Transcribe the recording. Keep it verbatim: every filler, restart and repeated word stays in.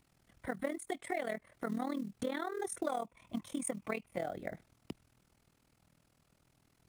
prevents the trailer from rolling down the slope in case of brake failure.